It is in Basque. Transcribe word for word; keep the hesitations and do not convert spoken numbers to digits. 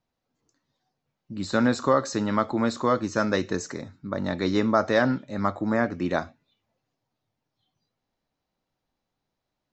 Gizonezkoak zein emakumezkoak izan daitezke, baina gehien batean emakumeak dira.